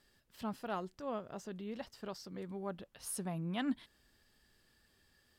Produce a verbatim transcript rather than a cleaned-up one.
Framförallt då, alltså det är ju lätt för oss som är i vårdsvängen.